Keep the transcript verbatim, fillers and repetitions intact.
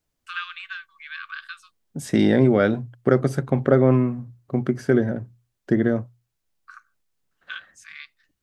la bonita, como que me da paja eso. Sí, a mí igual. Pura cosa compra con, con píxeles, ah, te creo. Sí.